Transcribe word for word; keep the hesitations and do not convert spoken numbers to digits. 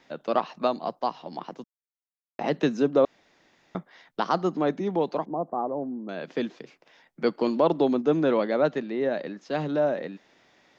تروح بقى مقطعهم وحاطط حته زبده لحد ما يطيبوا، وتروح مقطع عليهم فلفل. بتكون برضه من ضمن الوجبات اللي هي السهله